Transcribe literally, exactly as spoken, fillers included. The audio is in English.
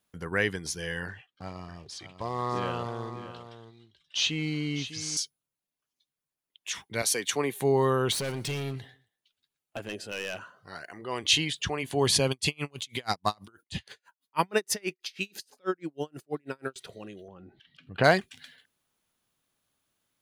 the Ravens there. Uh, let's see, Bond, yeah, yeah. Chiefs. Did I say twenty-four seventeen? I think so, yeah. All right, I'm going Chiefs twenty-four seventeen. What you got, Bob? I'm going to take Chiefs thirty-one, forty-niners twenty-one. Okay.